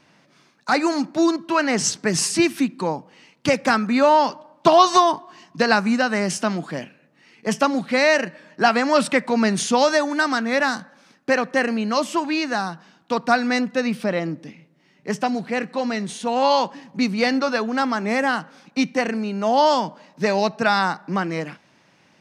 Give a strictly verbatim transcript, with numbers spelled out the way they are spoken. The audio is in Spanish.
Hay un punto en específico que cambió todo de la vida de esta mujer. Esta mujer la vemos que comenzó de una manera, pero terminó su vida totalmente diferente. Esta mujer comenzó viviendo de una manera y terminó de otra manera.